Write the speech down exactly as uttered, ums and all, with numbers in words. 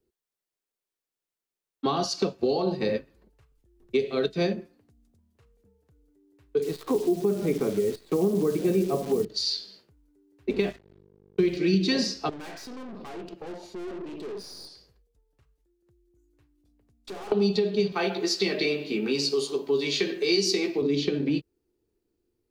मास का बॉल है, ये अर्थ है, तो इसको ऊपर फेंका गया, थ्रोन वर्टिकली अपवर्ड्स, ठीक है। So it reaches a maximum height of four meters. चार मीटर की हाइट इसने अटेन की, मींस उसको पोजीशन ए से पोजीशन बी